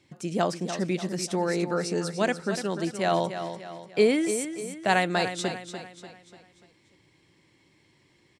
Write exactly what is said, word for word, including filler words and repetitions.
details contribute to the story versus what a personal detail is that I might should